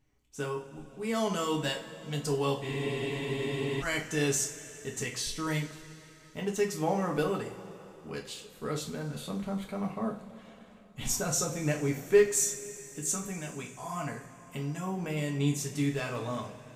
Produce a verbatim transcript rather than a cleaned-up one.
So we all know that mental well-being practice, it takes strength, and it takes vulnerability, which for us men is sometimes kind of hard. It's not something that we fix, it's something that we honor, and no man needs to do that alone.